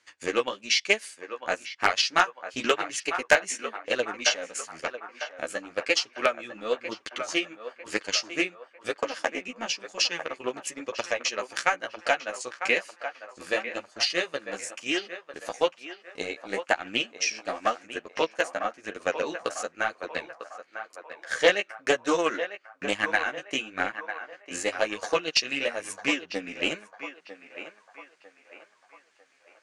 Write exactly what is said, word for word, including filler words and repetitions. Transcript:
ולא מרגיש כיף, אז האשמה היא לא בנזקקת טליסמן, אלא במי שהיה בסביבה. אז אני מבקש שכולם יהיו מאוד מאוד פתוחים וקשובים, וכל אחד יגיד מה שהוא חושב. אנחנו לא מצילים פה את החיים של אף אחד, אנחנו כאן לעשות כיף, ואני גם חושב, אני מזכיר, לפחות לטעמי, שגם אמרתי את זה בפודקאסט, אמרתי את זה בוודאות בסדנה הקודמת. חלק גדול מהנאה מטעימה זה היכולת שלי להסביר במילים